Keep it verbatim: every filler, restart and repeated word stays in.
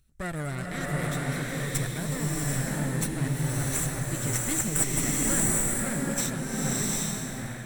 But around average to other because businesses that grow, grow with Shopify.